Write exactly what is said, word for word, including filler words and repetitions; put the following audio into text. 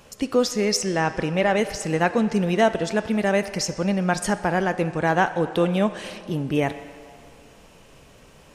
Chicos, es la primera vez, se le da continuidad, pero es la primera vez que se ponen en marcha para la temporada otoño-invierno.